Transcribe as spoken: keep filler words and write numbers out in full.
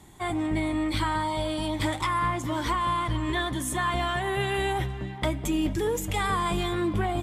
High, her eyes will hide another desire, a deep blue sky embrace.